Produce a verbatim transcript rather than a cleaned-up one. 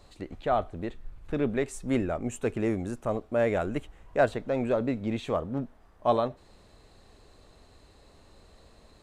İşte iki artı bir triplex villa, müstakil evimizi tanıtmaya geldik. Gerçekten güzel bir girişi var. Bu alan